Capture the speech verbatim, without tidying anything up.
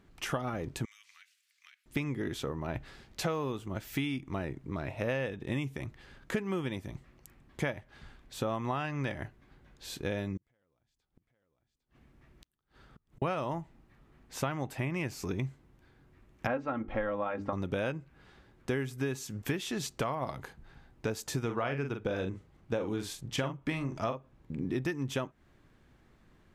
tried to move my, my fingers or my toes, my feet, my, my head, anything. Couldn't move anything. Okay, so I'm lying there and well, simultaneously, as I'm paralyzed on the bed, there's this vicious dog that's to the right of the bed that was jumping up. It didn't jump